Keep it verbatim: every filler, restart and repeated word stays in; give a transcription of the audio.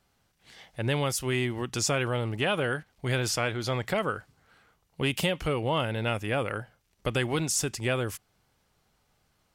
And then once we were decided to run them together, we had to decide who's on the cover. Well, you can't put one and not the other, but they wouldn't sit together.